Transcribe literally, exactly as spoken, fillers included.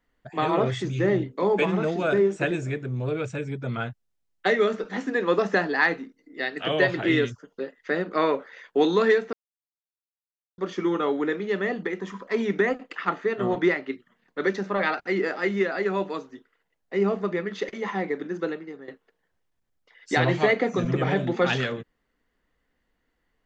ما حلو، اعرفش بس ازاي، اه ما بيبان ان اعرفش ازاي هو يا اسطى سلس كده. جدا، الموضوع بيبقى سلس جدا معاه. ايوه يا اسطى، تحس ان الموضوع سهل عادي، يعني انت اه بتعمل ايه يا حقيقي. اسطى، فاهم؟ اه والله يا اسطى، برشلونه ولامين يامال بقيت اشوف اي باك حرفيا هو اه بيعجل. ما بقتش اتفرج على اي اي اي هاف قصدي، اي هاف ما بيعملش اي حاجه بالنسبه لامين يامال. يعني الصراحه ساكا كنت لامين بحبه يامال عالي فشخ. قوي.